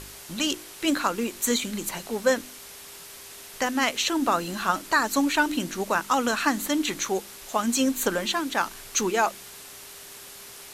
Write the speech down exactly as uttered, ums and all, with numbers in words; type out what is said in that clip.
力，并考虑咨询理财顾问。丹麦圣保银行大宗商品主管奥勒汉森指出，黄金此轮上涨主要